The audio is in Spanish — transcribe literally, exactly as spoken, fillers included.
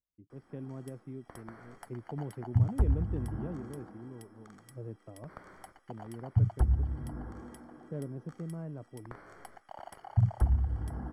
Y pues que él no haya sido, que él, él como ser humano, y él lo entendía, yo lo decía, lo, lo, lo aceptaba, que nadie era perfecto, pero en ese tema de la política,